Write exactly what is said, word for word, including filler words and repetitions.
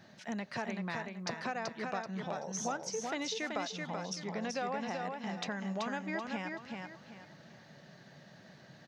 and a cutting, and a mat, cutting mat to cut out to your cut buttonholes. Button Once you Once finish you your buttonholes, you're going to go ahead and turn one of your pants